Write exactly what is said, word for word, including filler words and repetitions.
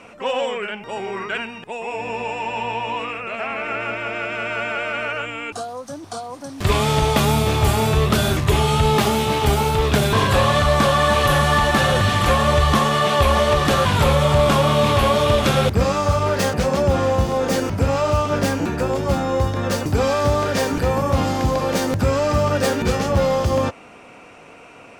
golden, golden, golden, golden, golden, golden,